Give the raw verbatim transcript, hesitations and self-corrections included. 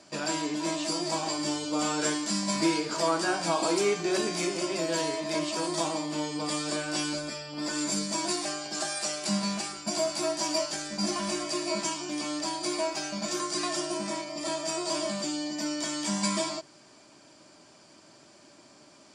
غیر شما مبارک، بی خانه های دلگیر غیر شما مبارک.